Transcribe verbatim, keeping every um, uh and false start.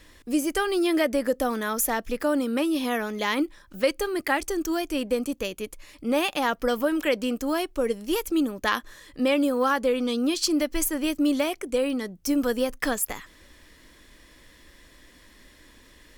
Vizitoni një nga degët tona ose aplikoni menjëherë online vetëm me kartën tuaj të identitetit. Ne e aprovojmë kredin tuaj për dhjetë minuta. Merrni U A deri në njëqind e pesëdhjetë mijë lekë deri në dymbëdhjetë këste.